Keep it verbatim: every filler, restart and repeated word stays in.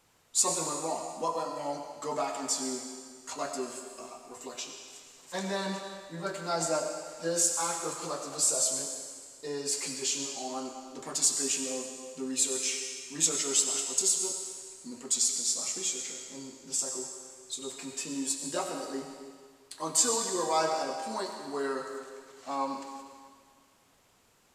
something went wrong. What went wrong? Go back into collective uh, reflection. And then we recognize that this act of collective assessment is conditioned on the participation of the research, researcher slash participant, and the participant slash researcher. And the cycle sort of continues indefinitely until you arrive at a point where um,